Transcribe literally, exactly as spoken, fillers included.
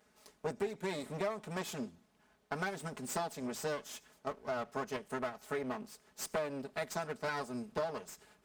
With B P, you can go and commission a management consulting research uh, project for about three months, spend X hundred thousand dollars